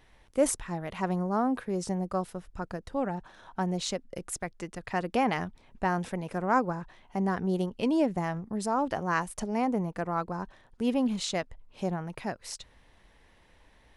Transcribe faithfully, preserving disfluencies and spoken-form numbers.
This pirate, having long cruised in the Gulf of Pacatora on the ship expected to Cartagena, bound for Nicaragua, and not meeting any of them, resolved at last to land in Nicaragua, leaving his ship hid on the coast.